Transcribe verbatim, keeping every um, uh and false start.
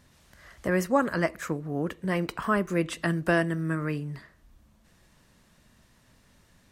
There is one electoral ward named Highbridge and Burnham Marine.